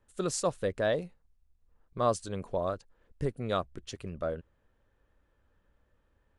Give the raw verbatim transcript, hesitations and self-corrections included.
Philosophic, eh? Marsden inquired, picking up a chicken bone.